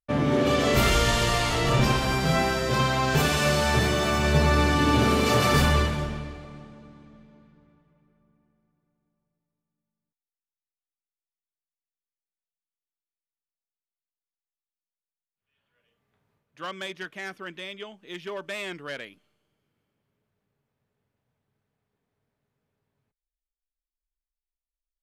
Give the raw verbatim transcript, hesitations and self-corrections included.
Drum Major Catherine Daniel, is your band ready?